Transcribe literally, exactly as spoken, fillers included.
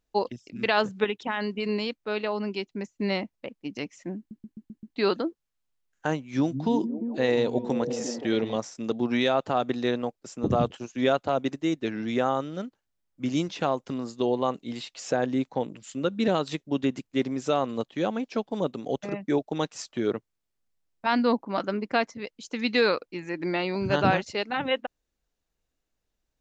O Kesinlikle. biraz böyle kendini dinleyip böyle onun geçmesini bekleyeceksin diyordun. Ha, Jung'u e, okumak istiyorum aslında. Bu rüya tabirleri noktasında, daha doğrusu rüya tabiri değil de rüyanın bilinçaltımızda olan ilişkiselliği konusunda birazcık bu dediklerimizi anlatıyor ama hiç okumadım. Oturup Evet. bir okumak istiyorum. Ben de okumadım. Birkaç vi- işte video izledim yani Hı Jung'a hı. dair şeyler ve